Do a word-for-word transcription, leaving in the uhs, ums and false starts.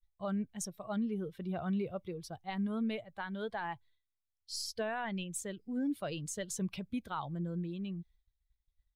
ånd, altså for åndelighed, for de her åndelige oplevelser, er noget med, at der er noget, der er større end en selv, uden for en selv, som kan bidrage med noget mening.